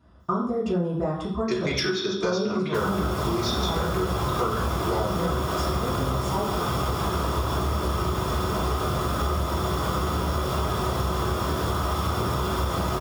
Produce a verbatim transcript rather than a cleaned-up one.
On their journey back to Portrait, it features his best-known character, Police Inspector Kirk Waldner.